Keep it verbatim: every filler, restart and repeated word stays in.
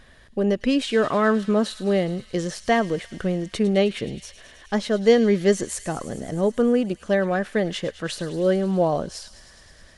When the peace your arms must win is established between the two nations, I shall then revisit Scotland and openly declare my friendship for Sir William Wallace.